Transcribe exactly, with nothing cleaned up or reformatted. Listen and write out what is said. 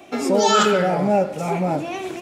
صوت الرحمات الرحمات